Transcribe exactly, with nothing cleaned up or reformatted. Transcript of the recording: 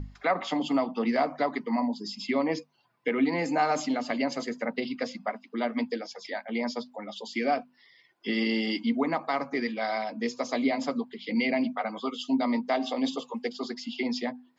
Claro que somos una autoridad, claro que tomamos decisiones, pero el I N E es nada sin las alianzas estratégicas y particularmente las alianzas con la sociedad. Eh, y buena parte de, la, de estas alianzas lo que generan, y para nosotros es fundamental, son estos contextos de exigencia